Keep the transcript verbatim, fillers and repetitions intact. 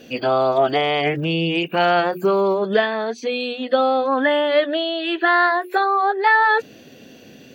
ドレミファソラシドレミファソラシ